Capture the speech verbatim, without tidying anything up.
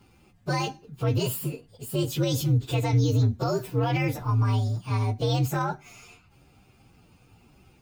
But for this situation, because I'm using both rudders on my uh, bandsaw,